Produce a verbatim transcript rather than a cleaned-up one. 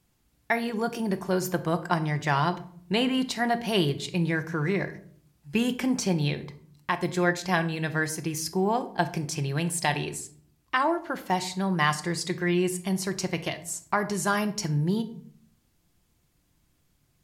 Are you looking to close the book on your job? Maybe turn a page in your career? Be continued at the Georgetown University School of Continuing Studies. Our professional master's degrees and certificates are designed to meet